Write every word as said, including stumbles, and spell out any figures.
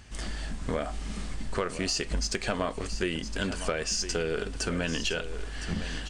well, quite a few seconds to come up with the interface to, to manage it.